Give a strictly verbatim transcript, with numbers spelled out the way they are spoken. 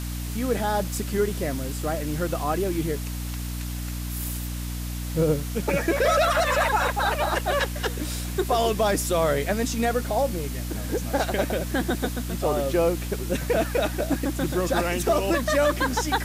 if you had had security cameras, right, and you heard the audio, you hear. Followed by sorry, and then she never called me again. No, it's not. You told um, a joke. You broke her ankle. I told a joke and she